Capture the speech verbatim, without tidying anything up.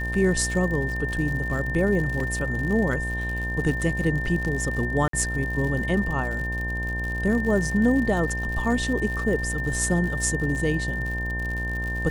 fierce struggles between the barbarian hordes from the north with the decadent peoples of the once great Roman Empire, there was no doubt a partial eclipse of the sun of civilization. But